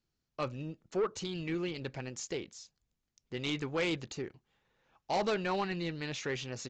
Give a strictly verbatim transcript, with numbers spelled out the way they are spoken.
of fourteen newly independent states. They needed to weigh the two. Although no one in the administration has